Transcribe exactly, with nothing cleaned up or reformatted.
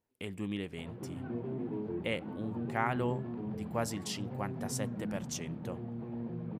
e il duemilaventi è un calo di quasi il cinquantasette per cento.